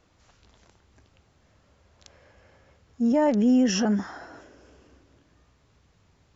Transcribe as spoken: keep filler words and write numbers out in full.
я вижен